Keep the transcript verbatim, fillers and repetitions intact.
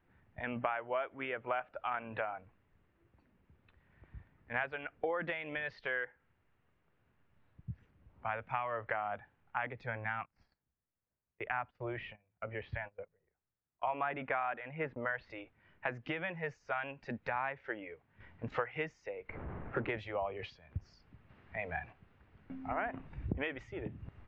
and by what we have left undone. And as an ordained minister, by the power of God, I get to announce the absolution of your sins over you. Almighty God, in His mercy, has given His Son to die for you, and for His sake, forgives you all your sins. Amen. All right, you may be seated.